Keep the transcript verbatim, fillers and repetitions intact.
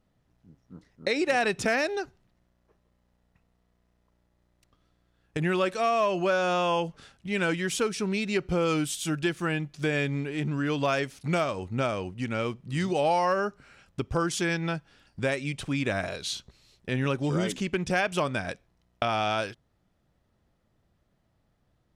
Eight out of ten? And you're like, oh, well, you know, your social media posts are different than in real life. No, no, you know, you are the person that you tweet as. And you're like, well, right. Who's keeping tabs on that? Uh,